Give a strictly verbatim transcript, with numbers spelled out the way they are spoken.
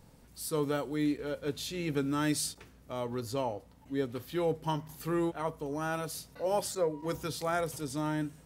so that we uh, achieve a nice uh, result. We have the fuel pump throughout the lattice. Also, with this lattice design,